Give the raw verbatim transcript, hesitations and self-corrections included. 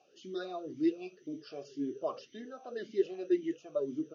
trzymają wynik po prostu poczty, natomiast jeżeli będzie trzeba uzupełnić